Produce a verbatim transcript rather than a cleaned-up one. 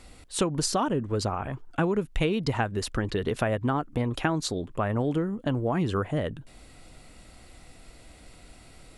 So besotted was I, I would have paid to have this printed if I had not been counseled by an older and wiser head.